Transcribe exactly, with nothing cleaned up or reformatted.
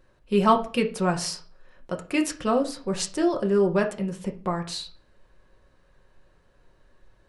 He helped Kit dress, but Kit's clothes were still a little wet in the thick parts.